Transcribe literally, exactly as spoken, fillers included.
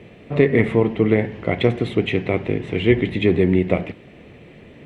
toate eforturile ca această societate să-și recâștige demnitatea.